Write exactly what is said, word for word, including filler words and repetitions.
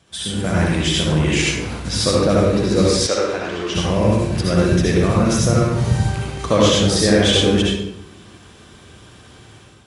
اسم فرهنگ اجتماعی شما. سال تولد هزار و سیصد و پنجاه و چهار متولد تهران هستم. کارشناسی ارشد